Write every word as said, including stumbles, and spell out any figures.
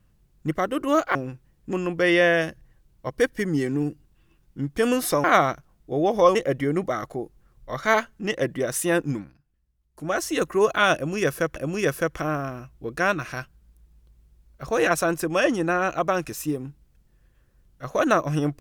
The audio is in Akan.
Nipa dodoɔ a mu no bɛyɛ ɔpepe mmienu, mpem nson a wɔwɔ hɔ ne aduonu baako, ɔha ne aduasia num. Kumasi yɛ kuro a ɛmu yɛ fɛ ɛmu yɛ fɛ paa wɔ Ghana ha. Ɛhɔ yɛ Asantewaa nyinaa abankɛseɛ mu. Ɛhɔ na ɔhen